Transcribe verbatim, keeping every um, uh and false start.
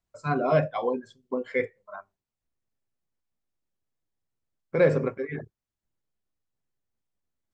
la verdad está bueno, es un buen gesto para mí. Pero eso, preferiría.